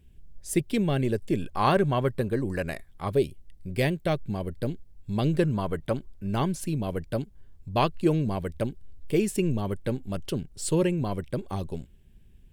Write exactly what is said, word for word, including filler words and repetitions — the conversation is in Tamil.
சிக்கிம் மாநிலத்தில் ஆறு மாவட்டங்கள் உள்ளன, அவை கேங்டாக் மாவட்டம், மங்கன் மாவட்டம், நாம்சி மாவட்டம், பாக்யோங் மாவட்டம், கெய்ஸிங் மாவட்டம் மற்றும் ஸோரெங் மாவட்டம் ஆகும்.